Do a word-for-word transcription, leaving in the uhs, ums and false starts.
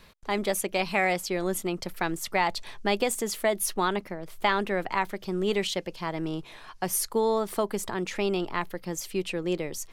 I'm Jessica Harris. You're listening to From Scratch. My guest is Fred Swaniker, founder of African Leadership Academy, a school focused on training Africa's future leaders.